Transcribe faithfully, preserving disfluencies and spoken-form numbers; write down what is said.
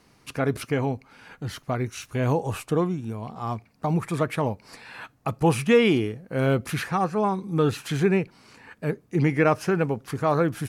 z karibského, z karibského ostroví. Jo? A tam už to začalo. A později e, přicházela z ciziny e, imigrace, nebo přicházeli při